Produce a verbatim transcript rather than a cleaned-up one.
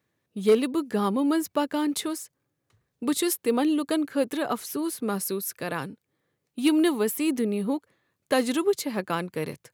ییٚلہ بہٕ گامہٕ مٔنٛزِ پکان چھُس بہٕ چھُس تمن لوٗکن خٲطرٕ افسوٗس محسوٗس کران یم نہٕ وسیع دنیاہُک تجربہٕ چھ ہٮ۪کان کٔرتھ۔